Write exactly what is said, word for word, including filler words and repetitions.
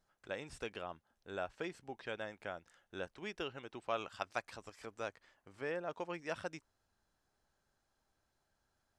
לאינסטגרם, לפייסבוק שעדיין כאן, לטוויטר שמתופעל חזק חזק חזק, ולעקוב יחד איתי